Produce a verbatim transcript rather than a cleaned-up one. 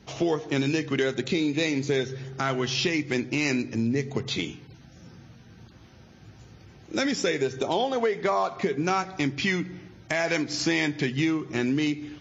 forth in iniquity. Or the King James says, I was shapen in iniquity. Let me say this. The only way God could not impute Adam's sin to you and me